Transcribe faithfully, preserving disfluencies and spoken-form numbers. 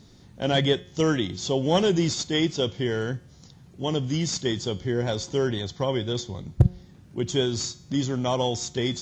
and I get thirty. So one of these states up here, one of these states up here has thirty. It's probably this one, which is, these are not all states.